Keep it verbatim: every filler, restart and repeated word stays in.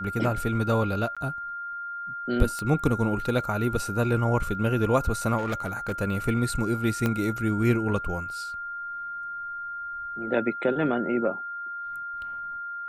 قبل كده على الفيلم ده ولا لا، مم. بس ممكن اكون قلت لك عليه، بس ده اللي نور في دماغي دلوقتي. بس انا هقول لك على حاجه تانية، فيلم اسمه Everything Everywhere All at Once. ده بيتكلم عن ايه بقى؟